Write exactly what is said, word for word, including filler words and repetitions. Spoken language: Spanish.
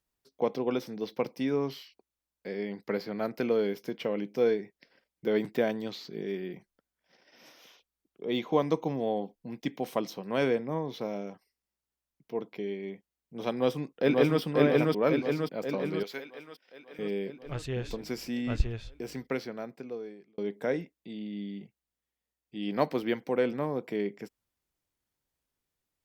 cuatro goles en dos partidos. Eh, impresionante lo de este chavalito de, de veinte años. Eh, y jugando como un tipo falso nueve, ¿no? O sea, porque... O sea, no es un, él, no él no es un nueve natural, él, él no es, hasta él, donde él, yo sé. Él, él, él, eh, así es. Entonces sí, así es. Es impresionante lo de lo de Kai y, y no, pues bien por él, ¿no? Que, que